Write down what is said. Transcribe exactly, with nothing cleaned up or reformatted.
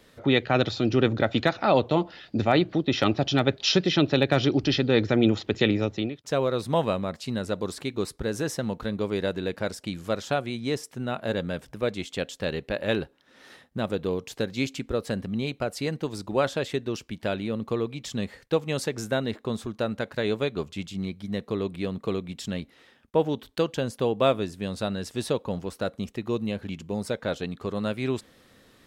Brakuje kadr, są dziury w grafikach, a oto dwa i pół tysiąca czy nawet trzy tysiące lekarzy uczy się do egzaminów specjalizacyjnych. Cała rozmowa Marcina Zaborskiego z prezesem Okręgowej Rady Lekarskiej w Warszawie jest na er em ef dwadzieścia cztery kropka pe el. Nawet o czterdzieści procent mniej pacjentów zgłasza się do szpitali onkologicznych. To wniosek z danych konsultanta krajowego w dziedzinie ginekologii onkologicznej. Powód to często obawy związane z wysoką w ostatnich tygodniach liczbą zakażeń koronawirusem.